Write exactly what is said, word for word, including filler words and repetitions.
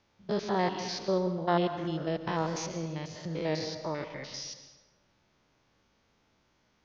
The fight is flown widely by Palestinians and their supporters.